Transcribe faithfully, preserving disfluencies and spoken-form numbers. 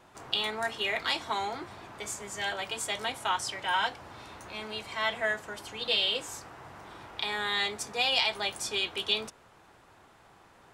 And we're here at my home. This is, uh, like I said, my foster dog. And we've had her for three days. And today I'd like to begin